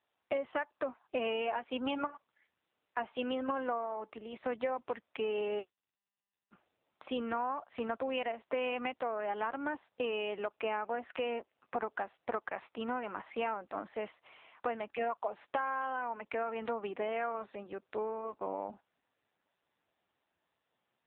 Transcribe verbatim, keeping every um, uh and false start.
Exacto, eh, así mismo, así mismo lo utilizo yo porque si no, si no tuviera este método de alarmas, eh, lo que hago es que procrastino demasiado, entonces pues me quedo acostada o me quedo viendo videos en YouTube o